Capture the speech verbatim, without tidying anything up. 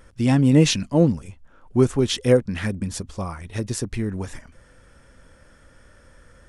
The ammunition only, with which Ayrton had been supplied, had disappeared with him.